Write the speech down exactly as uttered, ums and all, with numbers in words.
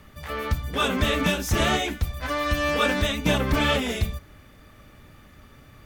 What a man gotta say? What a man gotta pray?